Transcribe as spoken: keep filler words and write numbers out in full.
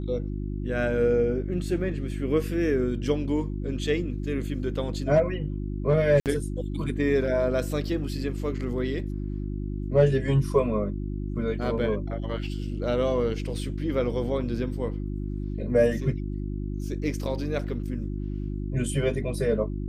Ouais. Il y a euh, une semaine, je me suis refait euh, Django Unchained, tu sais, le film de Tarantino. Ah oui, ouais. C'était la, la cinquième ou sixième fois que je le voyais. Moi, je l'ai vu une fois, moi, ouais. Faudrait ah ben, bah, alors, je, alors euh, je t'en supplie, va le revoir une deuxième fois. Bah écoute. C'est extraordinaire comme film. Je suivrai tes conseils alors.